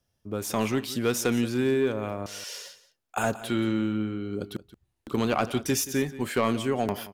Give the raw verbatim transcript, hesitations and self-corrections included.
Bah, c'est un jeu qui va s'amuser à, à te, à te, comment dire, à te tester au fur et à mesure en